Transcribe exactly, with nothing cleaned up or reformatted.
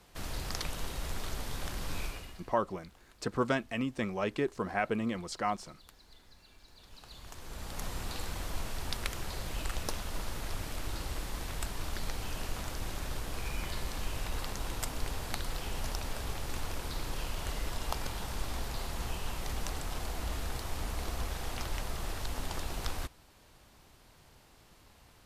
in Parkland to prevent anything like it from happening in Wisconsin.